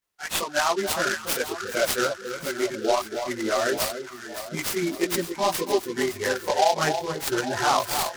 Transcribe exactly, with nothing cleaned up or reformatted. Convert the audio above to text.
I shall now return, said the professor, when we could walk a few yards. You see, it's impossible to read here, for all my books are in the house,